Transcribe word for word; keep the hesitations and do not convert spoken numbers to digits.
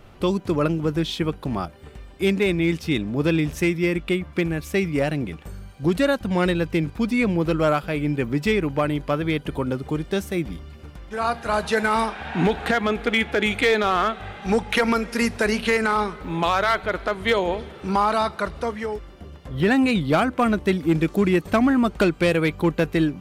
தொகுத்து வழங்குவது சிவக்குமார். இன்றைய நிகழ்ச்சியில் முதலில் செய்தி அறிக்கை, பின்னர் செய்தி அரங்கில் குஜராத் மாநிலத்தின் புதிய முதல்வராக இன்று விஜய் ரூபானி பதவியேற்றுக் கொண்டது குறித்த செய்தி. गुजरात राज्यना मुख्यमंत्री तरीकेना मुख्यमंत्री तरीकेना मारा कर्तव्यो मारा कर्तव्यो. இலங்கை யாழ்ப்பாணத்தில் இன்று கூடிய தமிழ் மக்கள் பேரவை கூட்டத்தில்